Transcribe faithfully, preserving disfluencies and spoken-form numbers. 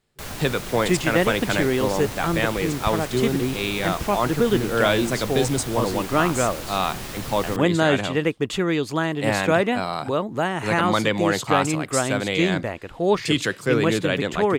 pivot point. It's kind of funny, kind of along with that family. Is I was doing a uh, entrepreneur, uh, it's like a business one oh one grain class uh, in college over when those Idaho. genetic materials land in and, Australia, uh, well, they're housed like at the Australian like Grains Gene Bank at Horseshoe. Teacher clearly knew that I didn't Victoria. like